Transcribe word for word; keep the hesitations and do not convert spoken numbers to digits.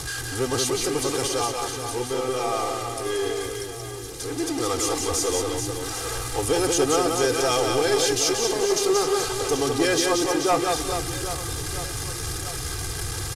ומשמיש בבקשה, אומר לה, תגידי מה להמשיך בסלון. עוברת שנה ואתה רואה ששום דבר לא שנה, אתה מגיע ישר נקודה.